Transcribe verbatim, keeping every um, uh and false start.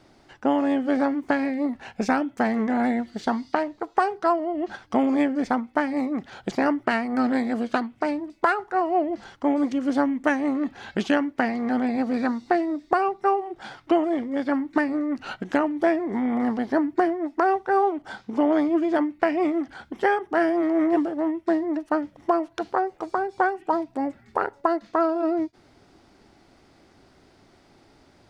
Going in for champagne, champagne, going in for champagne, banco. Going in for champagne, champagne, going in for champagne, banco. Going to give you champagne, champagne, going in for champagne, banco. Going in for champagne, champagne, for champagne, banco. Going in for champagne, champagne, for champagne, banco, banco, banco, banco, banco, banco.